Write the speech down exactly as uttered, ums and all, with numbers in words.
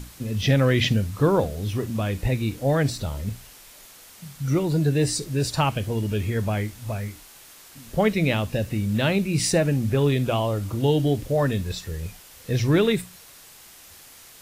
A Generation of Girls, written by Peggy Orenstein, drills into this this topic a little bit here by by pointing out that the ninety-seven billion dollars global porn industry is really